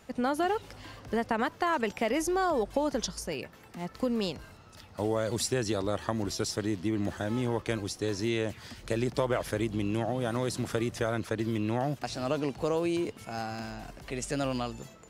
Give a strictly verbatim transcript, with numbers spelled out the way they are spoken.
نظرك بتتمتع بالكاريزما وقوة الشخصية، هتكون مين؟ هو أستاذي الله يرحمه الأستاذ فريد الديب المحامي، هو كان أستاذي، كان ليه طابع فريد من نوعه، يعني هو اسمه فريد فعلا، فريد من نوعه. عشان راجل كروي فكريستيانو رونالدو.